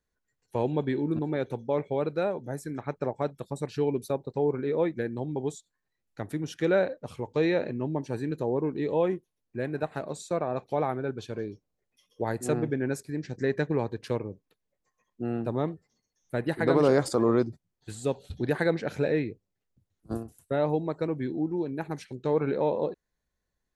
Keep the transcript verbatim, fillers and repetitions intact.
فهم بيقولوا ان هم يطبقوا الحوار ده بحيث ان حتى لو حد خسر شغله بسبب تطور الاي اي، لان هم بص كان في مشكله اخلاقيه ان هم مش عايزين يطوروا الاي اي، لان ده هيأثر على القوى العامله البشريه، وهيتسبب مم. ان ناس كتير مش هتلاقي تاكل وهتتشرد. مم. تمام. فدي حاجه ده مش بدأ يحصل اوريدي. بالظبط، ودي حاجه مش اخلاقيه. فهم كانوا بيقولوا ان احنا مش هنطور الاي اي